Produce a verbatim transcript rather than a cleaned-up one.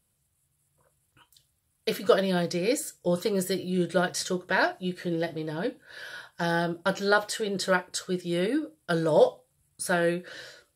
if you've got any ideas or things that you'd like to talk about, you can let me know. Um, I'd love to interact with you a lot. So